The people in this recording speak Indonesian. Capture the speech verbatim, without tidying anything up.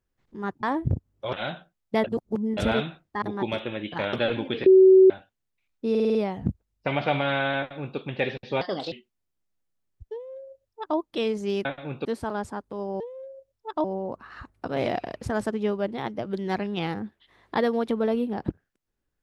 mata Oh, dan buku dalam cerita buku matematika. matematika, dalam buku cerita. Iya, Sama-sama untuk mencari sesuatu nggak sih? oke sih. Nah, untuk Itu salah satu oh apa ya? Salah satu jawabannya ada benarnya. Ada mau coba lagi nggak?